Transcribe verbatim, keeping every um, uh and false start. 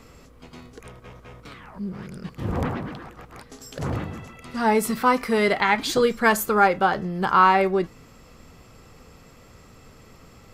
Hmm. Guys, if I could actually press the right button, I would